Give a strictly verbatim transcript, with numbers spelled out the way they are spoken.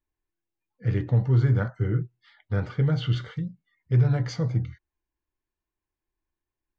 Elle est composée d'un E, d'un tréma souscrit et d'un accent aigu.